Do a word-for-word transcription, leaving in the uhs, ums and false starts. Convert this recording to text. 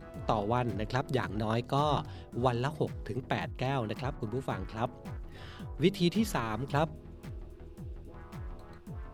ต่อวันนะครับอย่างน้อยก็วันละ หกถึงแปด แก้วนะครับคุณผู้ฟังครับวิธีที่สามครับ